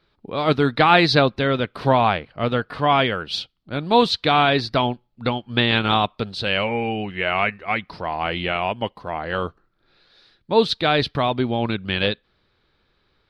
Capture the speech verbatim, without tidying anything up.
Are there guys out there that cry? Are there criers? And most guys don't don't man up and say, oh, yeah, I, I cry. Yeah, I'm a crier. Most guys probably won't admit it.